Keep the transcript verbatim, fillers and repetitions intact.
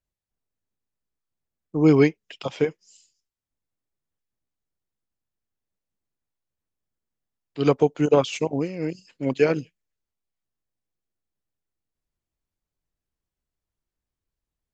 Oui, oui, tout à fait. De la population, oui, oui, mondiale.